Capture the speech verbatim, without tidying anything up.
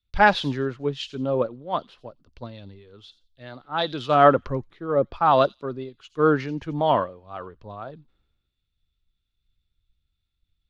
Passengers wish to know at once what the plan is, and I desire to procure a pilot for the excursion tomorrow, I replied.